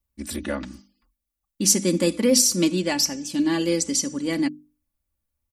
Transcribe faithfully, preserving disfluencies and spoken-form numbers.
y setenta y tres medidas adicionales de seguridad energética.